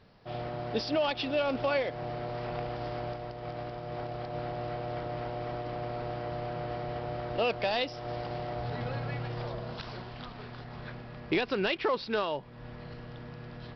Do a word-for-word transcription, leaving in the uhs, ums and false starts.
The snow actually lit on fire. Look, guys. You got some nitro snow.